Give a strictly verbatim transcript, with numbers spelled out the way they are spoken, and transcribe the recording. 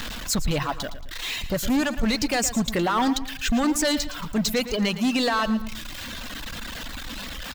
zu P hatte. Der frühere Politiker ist gut gelaunt, schmunzelt und wirkt energiegeladen